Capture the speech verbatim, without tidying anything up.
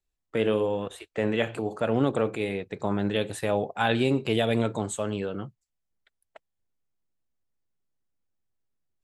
pero si tendrías que buscar uno, creo que te convendría que sea alguien que ya venga con sonido, ¿no?